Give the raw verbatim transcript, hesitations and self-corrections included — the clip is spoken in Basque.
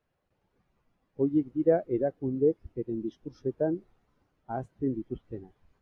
Horiek dira erakundeek beren diskurtsoetan ahazten dituztenak.